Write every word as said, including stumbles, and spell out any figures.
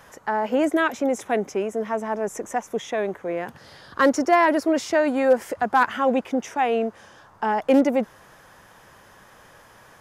Uh, he is now actually in his twenties and has had a successful showing career. And today I just want to show you about how we can train uh, individuals